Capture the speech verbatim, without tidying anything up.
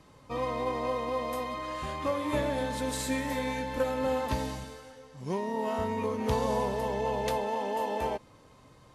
Oh Yesus ipralah oh ang lunod.